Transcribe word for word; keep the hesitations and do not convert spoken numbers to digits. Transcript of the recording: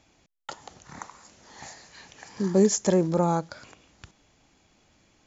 быстрый брак